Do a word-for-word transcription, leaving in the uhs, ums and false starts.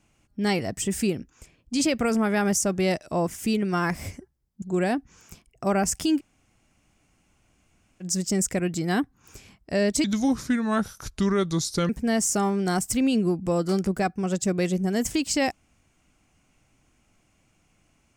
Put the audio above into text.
najlepszy film. Dzisiaj porozmawiamy sobie o filmach w górę oraz King, Zwycięska rodzina. Czyli dwóch filmach, które dostępne są na streamingu, bo Don't Look Up możecie obejrzeć na Netflixie,